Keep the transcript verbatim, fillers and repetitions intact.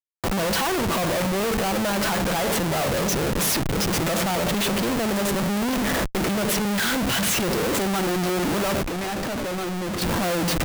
meine Tage bekommen, obwohl gerade mal Tag dreizehn war oder so des Zyklus. Und das war natürlich schockierend, weil mir das noch nie in über zehn Jahren passiert ist, wo man in so einem Urlaub gemerkt hat, wenn man mit halt